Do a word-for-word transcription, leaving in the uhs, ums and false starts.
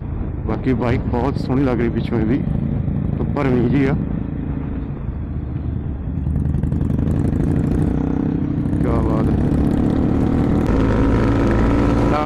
बाकी बाइक बहुत सोहनी लग रही पिछों भी, तो भरवीं जी आ, क्या बात है।